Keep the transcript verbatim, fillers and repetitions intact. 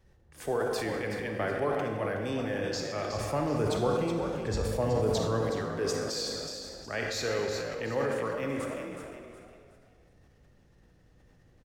for it to, and, and by working, what I mean is uh, a funnel that's working is a funnel that's growing your business, right? So in order for any